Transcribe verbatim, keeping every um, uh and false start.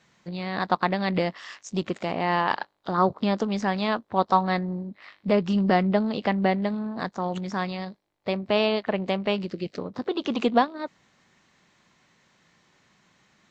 atau kadang ada sedikit kayak lauknya tuh misalnya potongan daging bandeng, ikan bandeng, atau misalnya tempe, kering tempe gitu-gitu. Tapi dikit-dikit banget.